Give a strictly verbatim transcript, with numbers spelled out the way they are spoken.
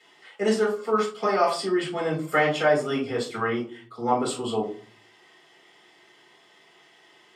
It is their first playoff series win in franchise league history. Columbus was a